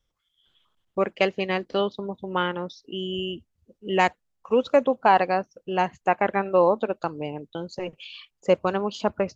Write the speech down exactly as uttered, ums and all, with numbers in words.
porque al final todos somos humanos y la cruz que tú cargas la está cargando otro también. Entonces se pone mucha presión